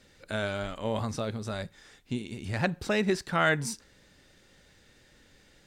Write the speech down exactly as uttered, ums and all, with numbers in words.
Uh, og han sa, kan man si, he, he had played his cards